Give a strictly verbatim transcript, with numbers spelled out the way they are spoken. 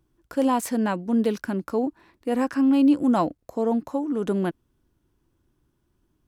खोला सोनाब बुन्देलखन्दखौ देरहाखांनायनि उनाव खरंखौ लुदोंमोन।